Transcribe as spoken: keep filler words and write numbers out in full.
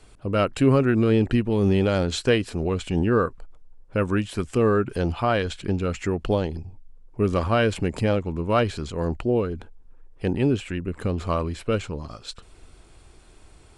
About two hundred million people in the United States and Western Europe have reached the third and highest industrial plane, where the highest mechanical devices are employed and industry becomes highly specialized.